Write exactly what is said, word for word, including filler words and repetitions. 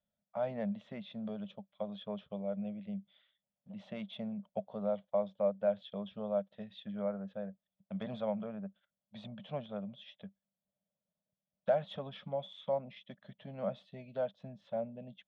Aynen, lise için böyle çok fazla çalışıyorlar, ne bileyim, lise için o kadar fazla ders çalışıyorlar, test çözüyorlar vs. Ya, benim zamanımda öyleydi. Bizim bütün hocalarımız işte ders çalışmazsan, işte, kötü üniversiteye gidersin, senden hiç